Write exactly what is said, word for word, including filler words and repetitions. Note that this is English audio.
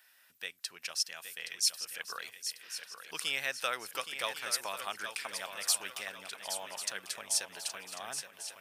beg to adjust our beg fares adjust for February. February. Looking ahead, though, we've got Looking the Gold Coast five hundred coming up next weekend on October twenty-seventh to twenty-ninth.